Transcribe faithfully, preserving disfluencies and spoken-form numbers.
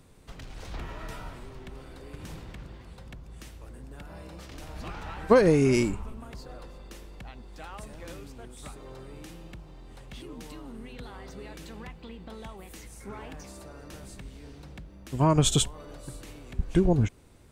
Hey! Varnus just do want to